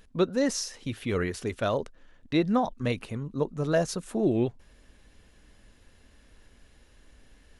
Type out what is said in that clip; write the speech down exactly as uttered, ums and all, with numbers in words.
But this, he furiously felt, did not make him look the less a fool.